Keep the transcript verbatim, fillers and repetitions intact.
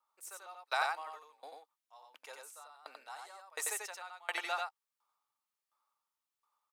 Plan ಮಾಡೋನು ಅವ್ನ ಕೆಲಸ ನಯ ಪೈಸೆ ಚೆನ್ನಾಗಿ ಮಾಡಿಲ್ಲ.